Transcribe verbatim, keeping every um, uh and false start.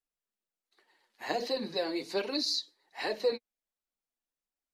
Ha-t-an da iferres, ha-t-an